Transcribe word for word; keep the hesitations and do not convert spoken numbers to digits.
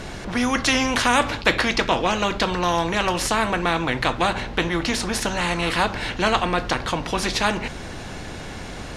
วิวจริงครับแต่คือจะบอกว่าเราจำลองเนี่ยเราสร้างมันมาเหมือนกับว่าเป็นวิวที่สวิตเซอร์แลนด์ไงครับแล้วเราเอามาจัดคอมโพสิชัน